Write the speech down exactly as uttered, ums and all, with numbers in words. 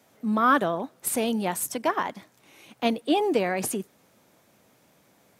model saying yes to God. And in there, I see